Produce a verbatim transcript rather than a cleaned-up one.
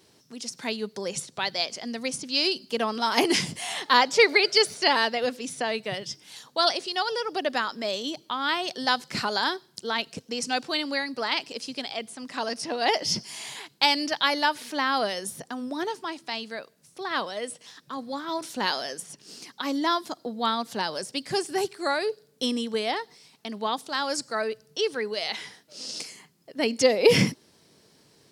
we just pray you're blessed by that. And the rest of you, get online uh, to register. That would be so good. Well, if you know a little bit about me, I love colour. Like, there's no point in wearing black if you can add some colour to it. And I love flowers. And one of my favourite flowers are wildflowers. I love wildflowers because they grow anywhere, and wildflowers grow everywhere. They do.